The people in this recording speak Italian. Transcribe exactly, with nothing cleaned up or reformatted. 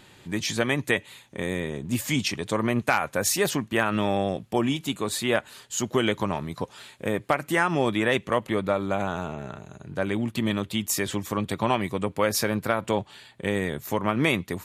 decisamente eh, difficile, tormentata, sia sul piano politico sia su quello economico. Eh, partiamo direi proprio dalla, dalle ultime notizie sul fronte economico. Dopo essere entrato eh, formalmente,